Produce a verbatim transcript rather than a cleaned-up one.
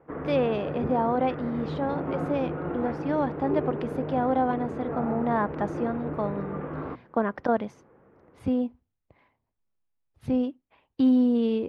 Este es de ahora y yo ese lo sigo bastante porque sé que ahora van a hacer como una adaptación con, con actores. Sí, sí. Y